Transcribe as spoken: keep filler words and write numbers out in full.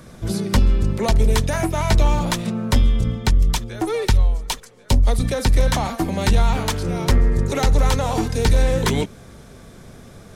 Bloc et des têtes d'adore. Oui. Ma tu qu'est-ce qu'elle part comme un yard. Kura kura no te gay.